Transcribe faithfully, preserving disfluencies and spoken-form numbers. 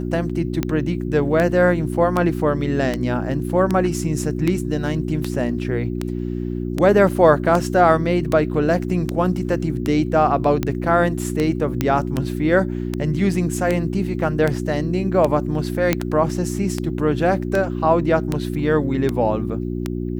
attempted to predict the weather informally for millennia, and formally since at least the nineteenth century. Weather forecasts are made by collecting quantitative data about the current state of the atmosphere and using scientific understanding of atmospheric processes to project how the atmosphere will evolve.